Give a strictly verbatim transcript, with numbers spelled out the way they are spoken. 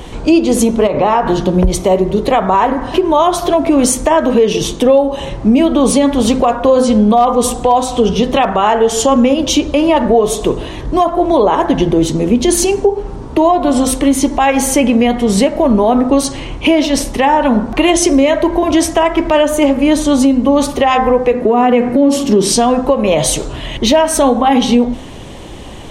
e desempregados do Ministério do Trabalho, que mostram que o Estado registrou mil duzentos e quatorze novos postos de trabalho somente em agosto. No acumulado de dois mil e vinte e cinco, todos os principais segmentos econômicos registraram crescimento, com destaque para serviços, indústria, agropecuária, construção e comércio. Já são mais de